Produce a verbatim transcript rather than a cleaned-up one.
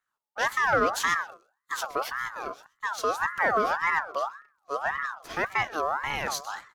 She's the